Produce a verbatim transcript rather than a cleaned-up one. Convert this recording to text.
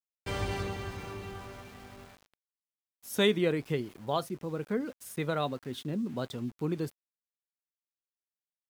செய்தி அறிக்கை வாசிப்பவர்கள் சிவராமகிருஷ்ணன் மற்றும் புனித